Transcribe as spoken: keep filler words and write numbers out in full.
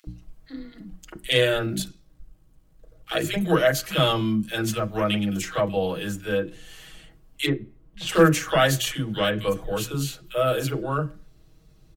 And I think where X COM ends up running into trouble is that it sort of tries to ride both horses, uh, as it were.